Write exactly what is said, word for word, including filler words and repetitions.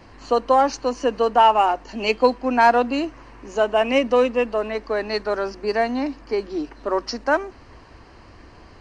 со тоа што се додаваат неколку народи, за да не дојде до некое недоразбирање, ќе ги прочитам.